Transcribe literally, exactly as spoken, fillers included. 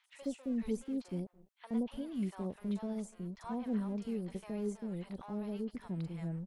Tristan perceived it, and the pain he felt from jealousy taught him how dear the fairy's word had already become to him.